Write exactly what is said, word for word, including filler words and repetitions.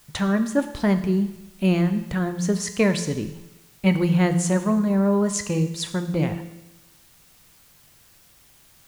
times of plenty and times of scarcity, and we had several narrow escapes from death.